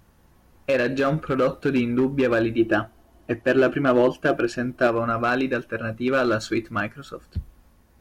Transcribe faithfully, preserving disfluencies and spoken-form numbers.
Era già un prodotto di indubbia validità, e per la prima volta presentava una valida alternativa alla suite Microsoft.